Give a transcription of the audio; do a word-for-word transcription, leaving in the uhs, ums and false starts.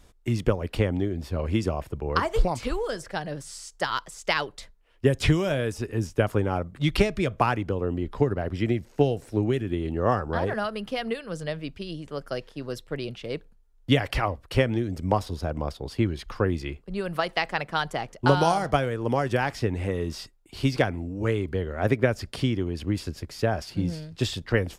he's built like Cam Newton, so he's off the board. I think Plump. Tua's kind of st- stout. Yeah, Tua is, is definitely not. A, you can't be a bodybuilder and be a quarterback because you need full fluidity in your arm, right? I don't know. I mean, Cam Newton was an M V P. He looked like he was pretty in shape. Yeah, Cal, Cam Newton's muscles had muscles. He was crazy. When you invite that kind of contact. Lamar, um, by the way, Lamar Jackson has he's gotten way bigger. I think that's a key to his recent success. He's mm-hmm. just a trans,